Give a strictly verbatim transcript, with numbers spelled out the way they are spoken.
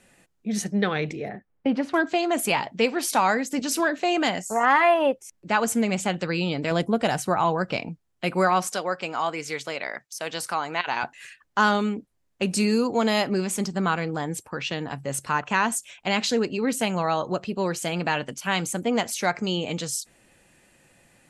You just had no idea. They just weren't famous yet. They were stars. They just weren't famous. Right. That was something they said at the reunion. They're like, look at us. We're all working. Like, we're all still working all these years later. So just calling that out. Um, I do want to move us into the modern lens portion of this podcast. And actually what you were saying, Laurel, what people were saying about at the time, something that struck me and just